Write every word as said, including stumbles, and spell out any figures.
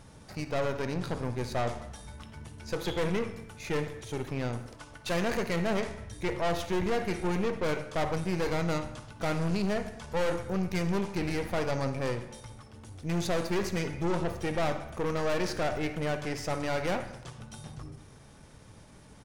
की ताज़ा तरीन खबरों के साथ। सबसे पहले शहर सुर्खियां। चाइना का कहना है कि ऑस्ट्रेलिया के कोयले पर पाबंदी लगाना कानूनी है और उनके मुल्क के लिए फायदेमंद है। न्यू साउथ वेल्स में दो हफ्ते बाद कोरोना वायरस का एक नया केस सामने आ गया।